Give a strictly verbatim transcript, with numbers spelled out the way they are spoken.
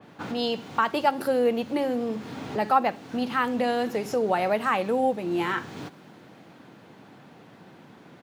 มีปาร์ตี้กลางคืนนิดนึงแล้วก็แบบมีทางเดินสวยๆเอาไว้ถ่ายรูปอย่างเงี้ย